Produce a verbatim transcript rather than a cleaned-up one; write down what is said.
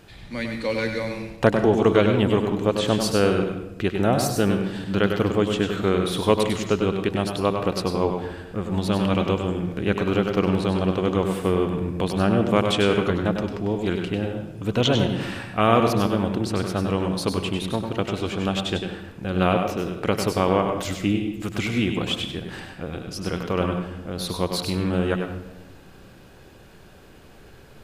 moim kolegom. Tak było w Rogalinie w roku dwa tysiące piętnastym. Dyrektor Wojciech Suchocki już wtedy od piętnastu lat pracował w Muzeum Narodowym, jako dyrektor Muzeum Narodowego w Poznaniu. Otwarcie Rogalina to było wielkie wydarzenie. A rozmawiam o tym z Aleksandrą Sobocińską, która przez osiemnaście lat pracowała drzwi w drzwi właściwie z dyrektorem Suchockim. Jak